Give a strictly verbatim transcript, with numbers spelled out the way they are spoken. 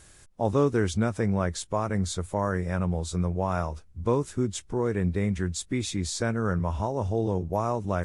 Although there's nothing like spotting safari animals in the wild, both Hoedspruit Endangered Species Center and Mahalaholo Wildlife